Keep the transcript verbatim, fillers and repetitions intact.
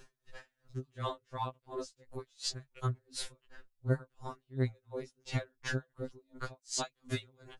So John trod upon a stick which he set under his foot, whereupon, hearing the noise, the tanner turned quickly and caught sight of Eowyn.